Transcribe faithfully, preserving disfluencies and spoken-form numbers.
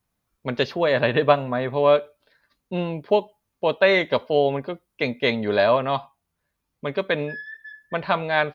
มันจะช่วยอะไรได้บ้างไหมเพราะว่าอืมพวกโปเต้กับโฟมันก็เก่งๆอยู่แล้วอะเนาะมันก็เป็นมันทำงาน